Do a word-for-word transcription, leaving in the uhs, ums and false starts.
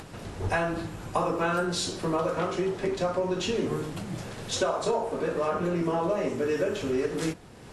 And other bands from other countries picked up on the tune. Starts off a bit like Lily Marlene, but eventually it'll be